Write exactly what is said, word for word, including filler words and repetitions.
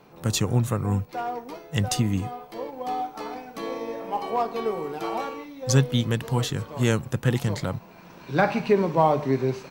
but your own front room and T V. Z B met Porsche here at the Pelican Club. Lucky came about with this